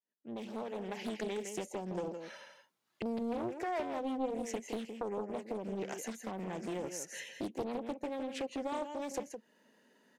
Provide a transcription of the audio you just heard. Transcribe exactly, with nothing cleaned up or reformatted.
mejor en las iglesias cuando nunca en la Biblia dice que es por obras que vamos a acercarnos a Dios. Y tenemos que tener mucho cuidado con eso,